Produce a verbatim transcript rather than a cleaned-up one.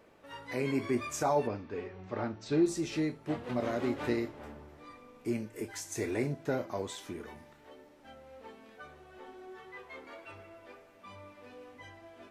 Eine bezaubernde französische Puppenrarität in exzellenter Ausführung.